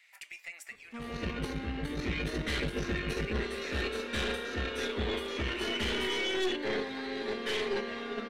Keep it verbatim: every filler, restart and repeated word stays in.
to be things that you know.